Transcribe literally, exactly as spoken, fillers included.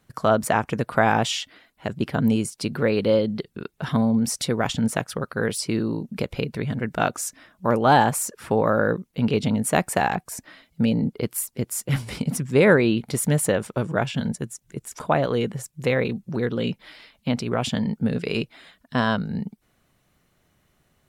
clubs after the crash have become these degraded homes to Russian sex workers who get paid three hundred bucks or less for engaging in sex acts. I mean, it's it's it's very dismissive of Russians. It's it's quietly this very weirdly anti-Russian movie. Um,